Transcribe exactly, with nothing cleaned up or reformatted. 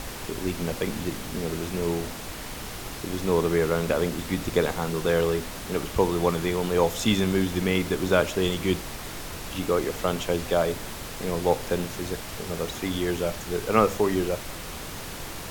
league, and I think that, you know, there was no there was no other way around it. I think it was good to get it handled early, and it was probably one of the only off-season moves they made that was actually any good. You got your franchise guy, you know, locked in for another three years after the, another four years after.